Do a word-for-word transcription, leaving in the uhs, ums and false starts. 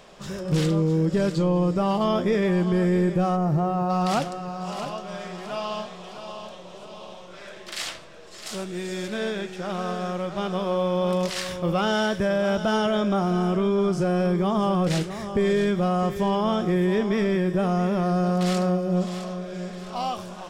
हो गया जुदाए मेरा زمین کربلا وعده بر من روزگارت بی وفای میدهد